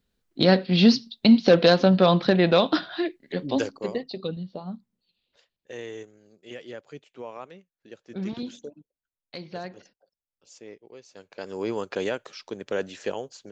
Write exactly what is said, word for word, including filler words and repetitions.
Il y a juste une seule personne peut entrer dedans. Je pense que D'accord. peut-être tu connais ça, hein. Hem et et après tu dois ramer? C'est-à-dire tu es tout Oui, seul? Bah, c'est bah, exact. c'est ouais, c'est un canoë ou un kayak, je connais pas la différence, mais